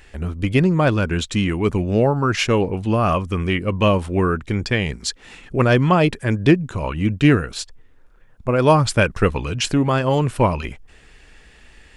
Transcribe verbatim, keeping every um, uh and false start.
and of beginning my letters to you with a warmer show of love than the above word contains, when I might and did call you dearest. But I lost that privilege through my own folly.